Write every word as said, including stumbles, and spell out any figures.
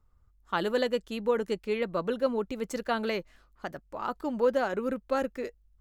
அலுவலக கீபோர்டுக்கு கீழ bubble gum ஒட்டி வச்சிருக்காங்களே, அத பாக்கும்போது அருவருப்பா இருக்கு.